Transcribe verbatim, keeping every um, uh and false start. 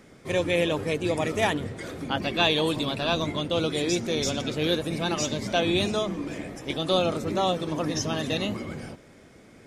Creo que es el objetivo para este año. Hasta acá y lo último, hasta acá con, con todo lo que viste, con lo que se vio este fin de semana, con lo que se está viviendo y con todos los resultados, es tu mejor fin de semana del T N.